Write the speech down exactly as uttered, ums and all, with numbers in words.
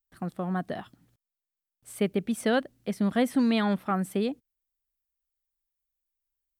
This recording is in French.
transformateur. Cet épisode est un résumé en français